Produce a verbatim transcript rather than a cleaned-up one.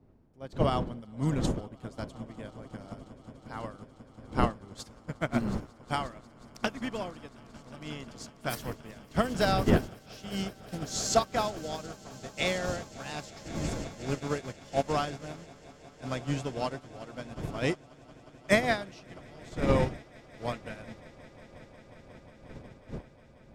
Let's go out when the moon is full because that's when we get like a power power boost. Power up. I think people already get that. Let me just fast forward to the end. Turns out yeah. she can suck out water from the air, grass, trees, and liberate, like pulverize them, and like use the water to water bend in the fight. And she can also one bend